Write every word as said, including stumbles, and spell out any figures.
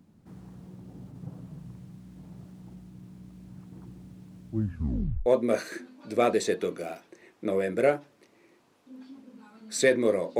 Odmah dvadesetog novembra sedmoro